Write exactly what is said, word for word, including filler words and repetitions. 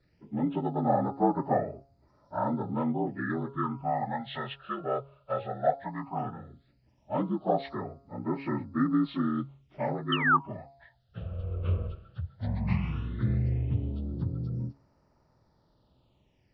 Munta the Banana Protocol, and a member of the European Parliament says Cuba has a lot to be proud of. I'm Hugh Crosskill, and this is B B C Caribbean Report.